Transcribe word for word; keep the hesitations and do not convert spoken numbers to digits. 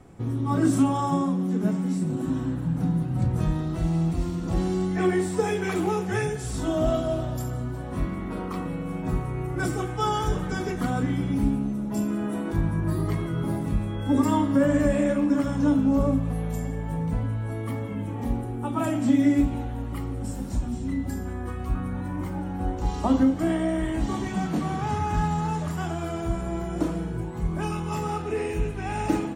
What is wrong to that every statement will be so. Nessa falta de carinho, por não ter um grande amor, aprendi a ser sozinho. Ao meu peito me